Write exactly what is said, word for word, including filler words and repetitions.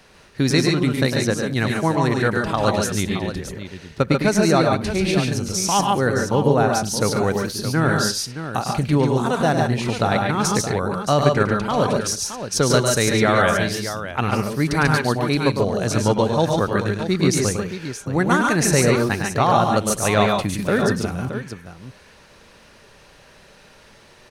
who's able to do things that, you know, formerly a dermatologist needed to do. But because of the augmentations and the software, the mobile apps and so forth, this nurse uh, can do a lot of that initial diagnostic work of a dermatologist. So let's say the R N is, I don't know, three times more capable as a mobile health worker than previously. We're not going to say, oh, thank God, let's lay off two-thirds of them.